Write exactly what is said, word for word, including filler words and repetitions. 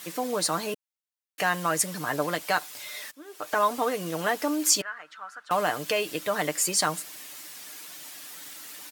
峰會所希嘅耐性同埋努力㗎。咁特朗普形容咧，今次咧係錯失咗良機，亦都係歷史上